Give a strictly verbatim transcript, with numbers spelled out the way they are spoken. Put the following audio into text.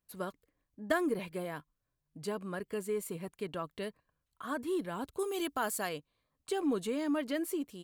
اس وقت دنگ رہ گیا جب مرکزِ صحت کے ڈاکٹر آدھی رات کو میرے پاس آئے جب مجھے ایمرجنسی تھی۔